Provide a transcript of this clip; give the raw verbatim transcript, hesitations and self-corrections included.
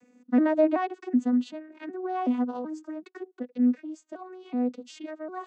My mother died of consumption, and the way I have always lived could but increase the only heritage she ever left.